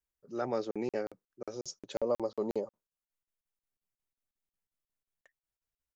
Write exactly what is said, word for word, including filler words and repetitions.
la Amazonía. ¿Has escuchado la Amazonía?